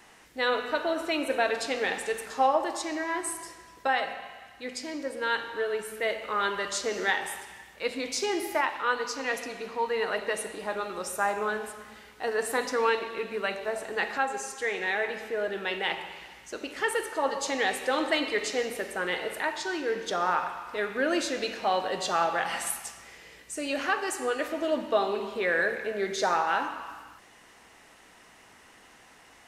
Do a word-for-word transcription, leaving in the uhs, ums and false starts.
Now, a couple of things about a chin rest. It's called a chin rest, but your chin does not really sit on the chin rest. If your chin sat on the chin rest, you'd be holding it like this if you had one of those side ones. As a center one, it would be like this, and that causes strain. I already feel it in my neck. So because it's called a chin rest, don't think your chin sits on it. It's actually your jaw. It really should be called a jaw rest. So you have this wonderful little bone here in your jaw.